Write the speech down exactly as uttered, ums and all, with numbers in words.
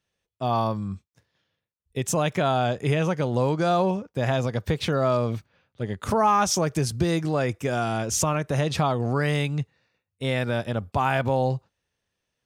Um, it's like uh he has like a logo that has like a picture of like a cross, like this big like uh Sonic the Hedgehog ring, and a, and a Bible.